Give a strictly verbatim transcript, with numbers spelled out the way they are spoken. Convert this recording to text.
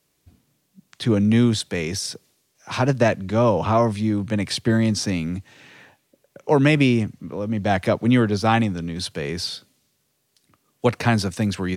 to a new space. How did that go? How have you been experiencing, or maybe let me back up, when you were designing the new space, what kinds of things were you